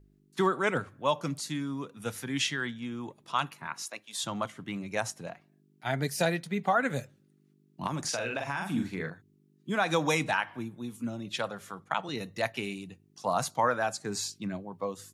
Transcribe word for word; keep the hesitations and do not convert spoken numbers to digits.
Stuart Ritter, welcome to the Fiduciary U podcast. Thank you so much for being a guest today. I'm excited to be part of it. Well, I'm excited to have you here. You and I go way back. We, we've known each other for probably a decade plus. Part of that's because, you know, we're both